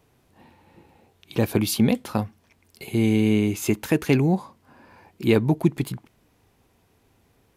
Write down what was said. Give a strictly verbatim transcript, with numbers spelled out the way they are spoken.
Il a fallu s'y mettre et c'est très très lourd. Il y a beaucoup de petites